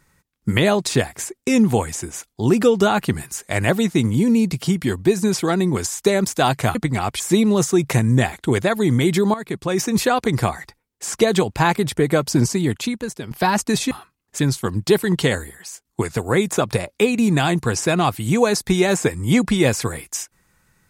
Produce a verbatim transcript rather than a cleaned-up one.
Mail checks, invoices, legal documents, and everything you need to keep your business running with Stamps dot com. Shipping options seamlessly connect with every major marketplace and shopping cart. Schedule package pickups and see your cheapest and fastest shipments from different carriers with rates up to eighty-nine percent off U S P S and U P S rates.